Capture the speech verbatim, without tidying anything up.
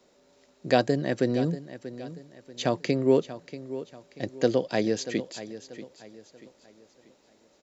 Garden Avenue, Cheow Keng Road and Telok Ayer Street.